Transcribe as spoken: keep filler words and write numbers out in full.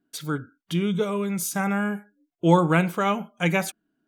Verdugo in center, or Renfroe, I guess.